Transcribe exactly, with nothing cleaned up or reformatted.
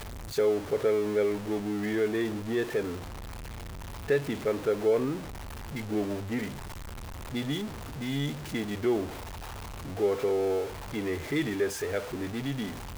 cawpotal ngal gogo violet jiyeten tati pentagon ɗi gogo giri ɗiɗi ɗi keedi dow goto ine heedi less e hakkude ɗiɗi ɗi